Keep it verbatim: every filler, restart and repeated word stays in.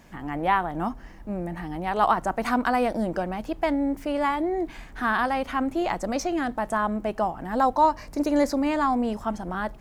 หางานยากเลยเนาะมันหางานยากเราอาจจะไปทำอะไรอย่างอื่นก่อนไหมที่เป็นฟรีแลนซ์หาอะไรทำที่อาจจะไม่ใช่งานประจำไปก่อนนะเราก็จริงๆเรซูเม่เรามีความสามารถ